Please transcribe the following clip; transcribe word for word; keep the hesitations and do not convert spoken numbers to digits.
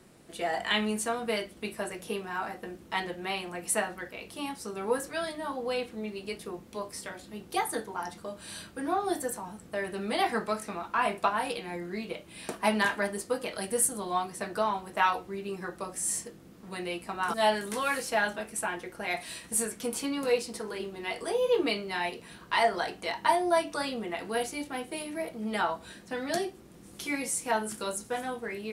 yet. I mean, some of it because it came out at the end of May, and like I said, I was working at camp, so there was really no way for me to get to a bookstore, so I guess it's logical. But normally it's this author, the minute her books come out, I buy it and I read it. I have not read this book yet. Like, this is the longest I've gone without reading her books when they come out. That is Lord of Shadows by Cassandra Clare. This is a continuation to Lady Midnight. Lady Midnight, I liked it. I liked Lady Midnight. Was it my favorite? No. So I'm really curious to see how this goes. It's been over a year.